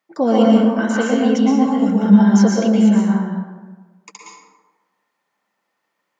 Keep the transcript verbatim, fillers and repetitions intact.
Código hace lo mismo de forma más optimizada.